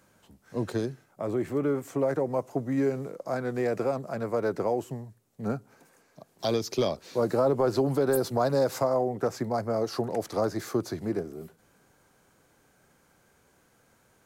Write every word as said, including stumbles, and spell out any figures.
Okay. Also ich würde vielleicht auch mal probieren, eine näher dran, eine weiter draußen. Ne? Alles klar. Weil gerade bei so einem Wetter ist meine Erfahrung, dass sie manchmal schon auf dreißig, vierzig Meter sind.